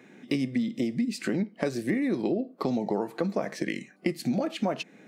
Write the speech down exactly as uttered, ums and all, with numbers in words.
A B A B string has very low Kolmogorov complexity. It's much much